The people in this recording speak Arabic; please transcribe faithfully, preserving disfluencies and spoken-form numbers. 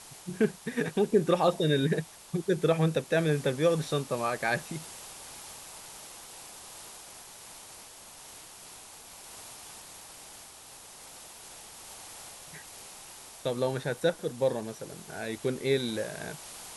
ممكن تروح اصلا ال... ممكن تروح وانت بتعمل انترفيو واخد الشنطه معاك عادي. طب لو مش هتسافر بره مثلا، هيكون ايه